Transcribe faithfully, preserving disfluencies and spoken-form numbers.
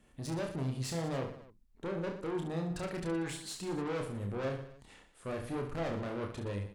And see, that's me. He's saying that, don't let those Nantucketers steal the world from you, boy, for I feel proud of my work today.